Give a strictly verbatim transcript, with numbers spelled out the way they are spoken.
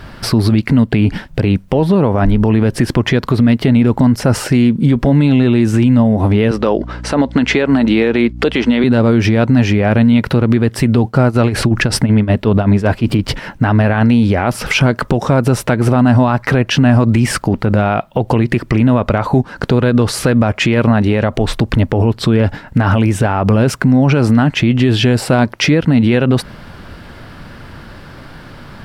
sú zvyknutí. Pri pozorovaní boli vedci spočiatku zmetení, dokonca si ju pomýlili s inou hviezdou. Samotné čierne diery totiž nevydávajú žiadne žiarenie, ktoré by vedci dokázali súčasnými metódami zachytiť. Nameraný jas však pochádza z tzv. Akrečného disku, teda okolitých plynov a prachu, ktoré do seba čierna diera postupne pohlcuje. Nahlý záblesk môže značiť, že sa k čiernej diere dostane